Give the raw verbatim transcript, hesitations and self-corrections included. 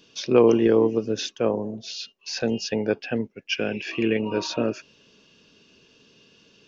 Slowly over the stones, sensing the temperature and feeling the surface.